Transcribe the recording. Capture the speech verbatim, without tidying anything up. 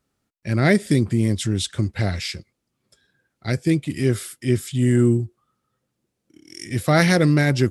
And I think the answer is compassion. I think if if you if I had a magic